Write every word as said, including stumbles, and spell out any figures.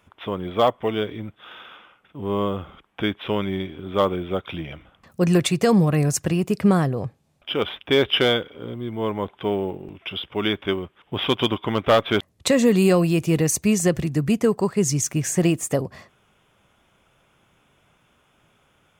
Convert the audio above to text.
coni za polje in v tej coni zadaj za klijem. Odločitev morajo sprejeti kmalu. Čas teče, mi moramo to čez poletje vso to dokumentacijo. Če želijo ujeti razpis za pridobitev kohezijskih sredstev,